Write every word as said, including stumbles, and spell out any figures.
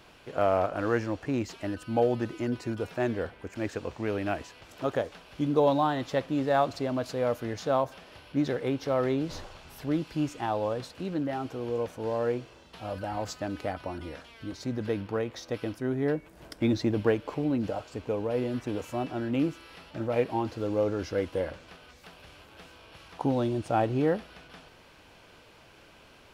uh, an original piece, and it's molded into the fender, which makes it look really nice. Okay, you can go online and check these out and see how much they are for yourself. These are H R Es, three-piece alloys, even down to the little Ferrari uh, valve stem cap on here. You can see the big brakes sticking through here. You can see the brake cooling ducts that go right in through the front underneath and right onto the rotors right there. Cooling inside here.